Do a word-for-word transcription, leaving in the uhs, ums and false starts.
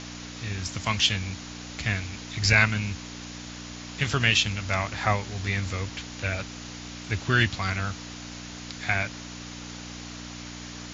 is the function can examine information about how it will be invoked that the query planner at